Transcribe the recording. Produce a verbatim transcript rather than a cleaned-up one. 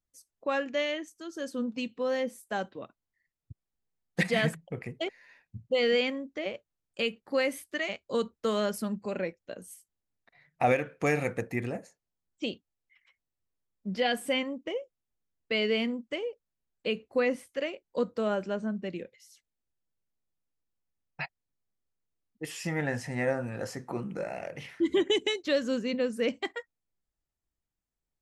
¿cuál de estos es un tipo de estatua? ¿Yacente, Ok. sedente, ecuestre o todas son correctas? A ver, ¿puedes repetirlas? Sí, yacente, pedente, ecuestre o todas las anteriores. Eso sí me lo enseñaron en la secundaria. Yo eso sí no sé.